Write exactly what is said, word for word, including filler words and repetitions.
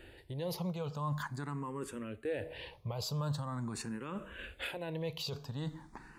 이 년 삼 개월 동안 간절한 마음으로 전할 때 말씀만 전하는 것이 아니라 하나님의 기적들이